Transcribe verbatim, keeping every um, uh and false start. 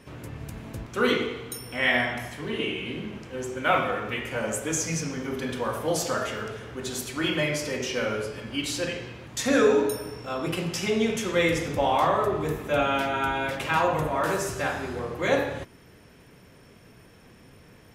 Three. And three is the number because this season we moved into our full structure, which is three main stage shows in each city. Two, uh, we continue to raise the bar with the caliber of artists that we work with.